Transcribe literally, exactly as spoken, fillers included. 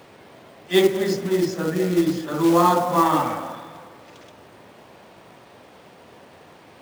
એકવીસમી સદીની શરૂઆતમાં